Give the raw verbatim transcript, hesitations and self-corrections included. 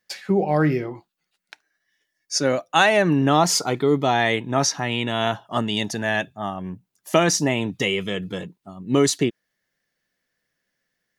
Who are you? So I am Nos. I go by Nos Hyena on the internet. Um, first name David, but um, most people